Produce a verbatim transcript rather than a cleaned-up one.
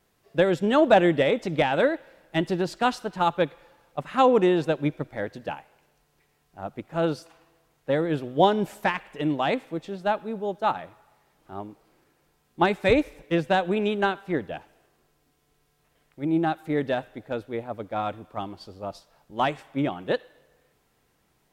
There is no better day to gather and to discuss the topic of how it is that we prepare to die. Uh, because there is one fact in life, which is that we will die. Um, my faith is that we need not fear death. We need not fear death because we have a God who promises us life beyond it.